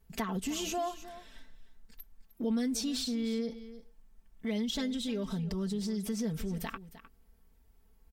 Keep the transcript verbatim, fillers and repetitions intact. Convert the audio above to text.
到，就是说，我们其实人生就是有很多，就是这是很复杂。